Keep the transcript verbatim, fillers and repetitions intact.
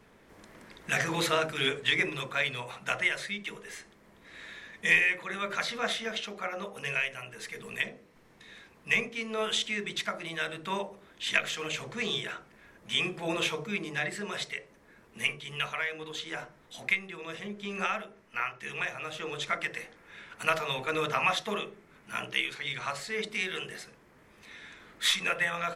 落語サークルジュゲムの会の伊達康井町です。えー、これは柏市役所からのお願いなんですけどね、年金の支給日近くになると市役所の職員や銀行の職員になりすまして年金の払い戻しや保険料の返金があるなんてうまい話を持ちかけて、あなたのお金を騙し取るなんていう詐欺が発生しているんです。不審な電話がか